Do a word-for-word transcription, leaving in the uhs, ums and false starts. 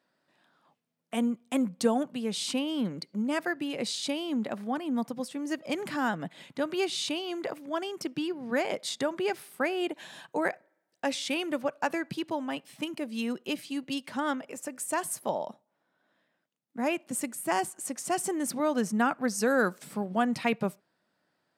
And and don't be ashamed. Never be ashamed of wanting multiple streams of income. Don't be ashamed of wanting to be rich. Don't be afraid or ashamed of what other people might think of you if you become successful. Right? The success success in this world is not reserved for one type of